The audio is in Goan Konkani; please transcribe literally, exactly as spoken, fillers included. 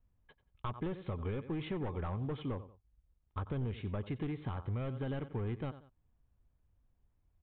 आपले सगळे पैसे वगडावन बसलो. आता नशिबाची तरी साथ मेळत जाल्यार पळयता.